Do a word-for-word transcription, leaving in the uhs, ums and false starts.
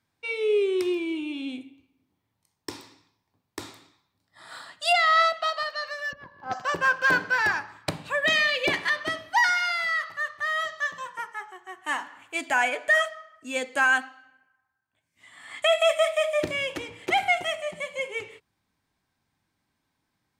Это, это, это.